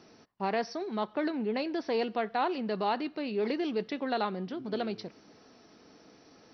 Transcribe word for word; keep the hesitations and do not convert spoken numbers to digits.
அரசும் மக்களும் இணைந்து செயல்பட்டால் இந்த பாதிப்பை எளிதில் வெற்றி கொள்ளலாம் என்று முதலமைச்சர்